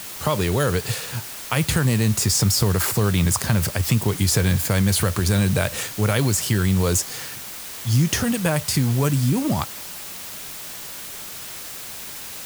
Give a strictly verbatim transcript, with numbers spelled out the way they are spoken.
probably aware of it, I turn it into some sort of flirting. It's kind of, I think what you said, and if I misrepresented that, what I was hearing was, you turn it back to, what do you want?